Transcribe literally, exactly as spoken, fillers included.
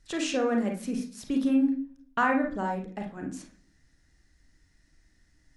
After Sherwin had ceased speaking, I replied at once.